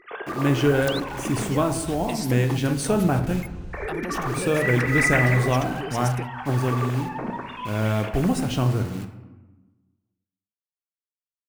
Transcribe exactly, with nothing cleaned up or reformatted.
Mais je... c'est souvent le soir, mais j'aime ça le matin. J'aime ça, ben, là c'est à onze heures, ouais, onze heures trente. Euh, pour moi, ça change rien.